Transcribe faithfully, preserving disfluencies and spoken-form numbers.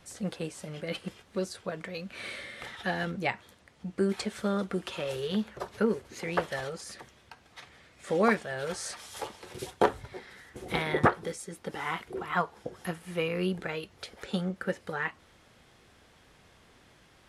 just in case anybody was wondering. Um, yeah, Beautiful Bouquet. Oh, three of those. Four of those. And this is the back. Wow, a very bright pink with black